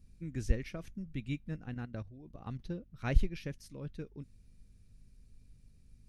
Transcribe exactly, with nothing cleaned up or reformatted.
Gesellschaften begegnen einander hohe Beamte, reiche Geschäftsleute und